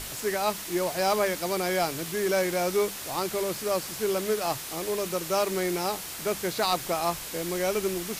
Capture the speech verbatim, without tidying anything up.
asiga ah iyo waxyaabaha ay qabanayaan hadii ilaahay yiraahdo waxaan kaloo sidaas si lamid ah aan ula dardaarmaynaa dadka shacabka ah ee magaalada Muqdisho